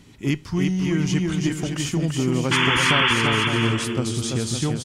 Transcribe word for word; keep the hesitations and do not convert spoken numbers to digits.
Et puis, et puis euh, j'ai pris des fonctions de responsable de cette association.